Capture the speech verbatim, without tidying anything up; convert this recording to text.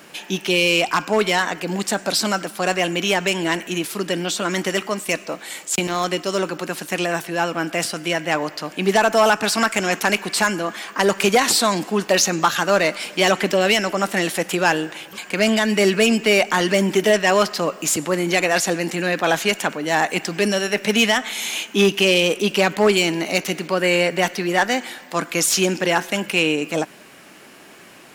y que apoya a que muchas personas de fuera de Almería vengan y disfruten no solamente del concierto, sino de todo lo que puede ofrecerle la ciudad durante esos días de agosto. Invitar a todas las personas que nos están escuchando, a los que ya son Culters embajadores y a los que todavía no conocen el festival, que vengan del veinte al veintitrés de agosto y si pueden ya quedarse el veintinueve para la fiesta, pues ya estupendo de despedida, y que, y que apoyen este tipo de, de actividades porque siempre hacen que, que la